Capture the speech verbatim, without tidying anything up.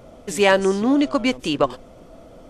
hanno un unico obiettivo: